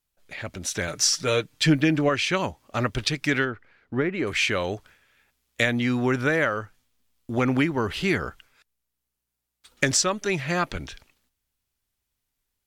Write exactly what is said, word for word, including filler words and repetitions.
happenstance, uh, tuned into our show on a particular radio show, and you were there when we were here. And something happened.